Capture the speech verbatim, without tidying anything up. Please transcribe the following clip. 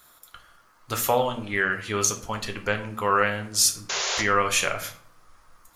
The following year he was appointed Ben-Gurion's bureau chief.